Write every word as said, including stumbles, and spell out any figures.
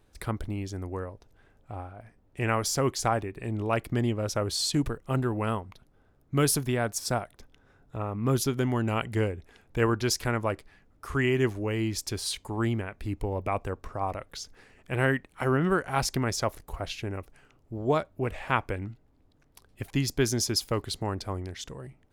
companies in the world. Uh, and I was so excited. And like many of us, I was super underwhelmed. Most of the ads sucked. Um, most of them were not good. They were just kind of like creative ways to scream at people about their products. And I, I remember asking myself the question of what would happen if these businesses focus more on telling their story.